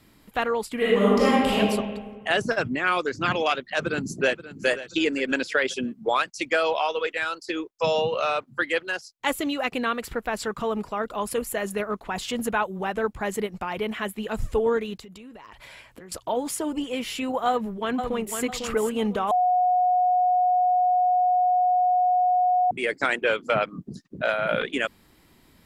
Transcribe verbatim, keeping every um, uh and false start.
federal student loans canceled. As of now, there's not a lot of evidence that, that he and the administration want to go all the way down to full uh, forgiveness. S M U economics professor Cullum Clark also says there are questions about whether President Biden has the authority to do that. There's also the issue of one point six trillion dollars. Be a kind of, um, uh, you know,